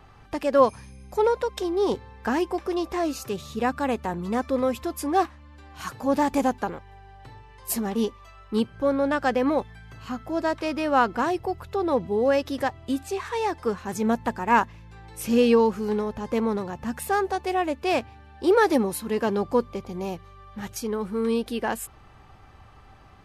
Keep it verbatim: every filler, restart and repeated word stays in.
だけどこの時に外国に対して開かれた港の一つが函館だったの。つまり日本の中でも函館では外国との貿易がいち早く始まったから、西洋風の建物がたくさん建てられて、今でもそれが残っててね、街の雰囲気が